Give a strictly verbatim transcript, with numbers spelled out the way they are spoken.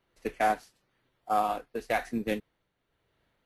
to cast uh, the Saxons in.